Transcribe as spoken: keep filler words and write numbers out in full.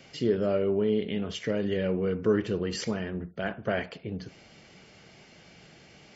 This year, though, we in Australia were brutally slammed back, back into